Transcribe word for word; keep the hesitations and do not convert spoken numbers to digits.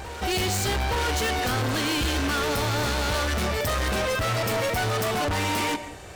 і шепоче калина.